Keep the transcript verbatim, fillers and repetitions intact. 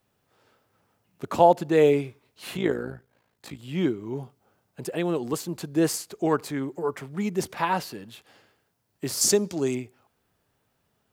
The call today here to you and to anyone that will listen to this or to, or to read this passage is simply